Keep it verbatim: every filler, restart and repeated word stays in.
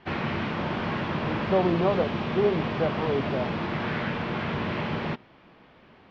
So we know that spin separates that.